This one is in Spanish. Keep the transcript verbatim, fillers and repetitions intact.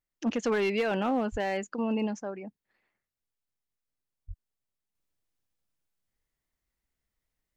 que sobrevivió, ¿no? O sea, es como un dinosaurio.